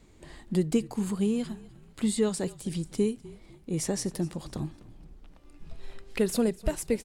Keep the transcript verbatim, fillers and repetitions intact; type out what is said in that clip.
de découvrir plusieurs activités, et ça c'est important. Quelles sont les perspectives